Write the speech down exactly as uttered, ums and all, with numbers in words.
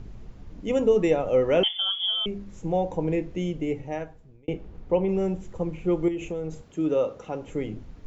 Even though they are a relatively small community, they have made prominent contributions to the country.